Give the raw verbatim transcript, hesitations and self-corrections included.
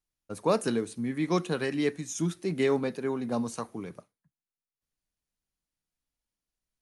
რაც გვაძლევს მივიღოთ რელიეფის ზუსტი გეომეტრიული გამოსახულება.